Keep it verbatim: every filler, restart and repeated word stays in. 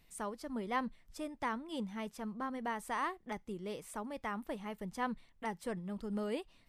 sáu trăm mười lăm trên tám nghìn hai trăm ba mươi ba xã đạt tỷ lệ sáu mươi tám phẩy hai phần trăm đạt chuẩn nông thôn mới,